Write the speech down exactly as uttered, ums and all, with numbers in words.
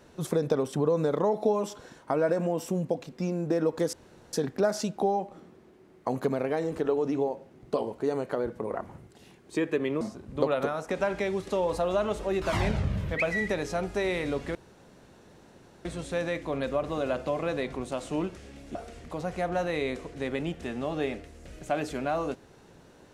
frente a los Tiburones Rojos. Hablaremos un poquitín de lo que es el clásico, aunque me regañen que luego digo todo, que ya me acabe el programa. Siete minutos. Dura, nada más. ¿Qué tal? Qué gusto saludarlos. Oye, también me parece interesante lo que hoy sucede con Eduardo de la Torre de Cruz Azul, cosa que habla de, de Benítez, ¿no? De está lesionado, de